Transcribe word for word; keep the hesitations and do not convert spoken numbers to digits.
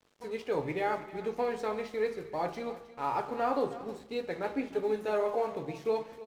Dnešného videa. My dúfam, že sa vám dnešný recept páčil a ako náhodou skúsite, tak napíšte do komentárov, ako vám to vyšlo.